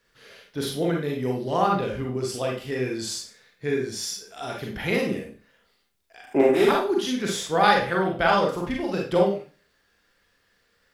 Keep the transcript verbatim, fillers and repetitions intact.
this woman named Yolanda, who was like his his uh, companion. Mm-hmm. How would you describe Harold Ballard for people that don't